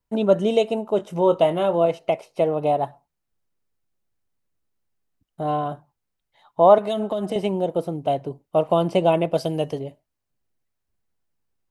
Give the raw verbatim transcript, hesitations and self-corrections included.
नहीं बदली, लेकिन कुछ वो होता है ना, वॉइस टेक्सचर वगैरह। हाँ। और कौन कौन से सिंगर को सुनता है तू, और कौन से गाने पसंद है तुझे?